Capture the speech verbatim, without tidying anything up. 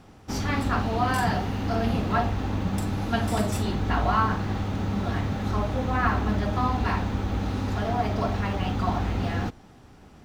ใช่ค่ะเพราะว่าเออเห็นว่ามันควรฉีดแต่ว่าเหมือนเขาพูดว่ามันจะต้องแบบเขาเรียกว่าอะไรตรวจภายในก่อนอันเนี้ย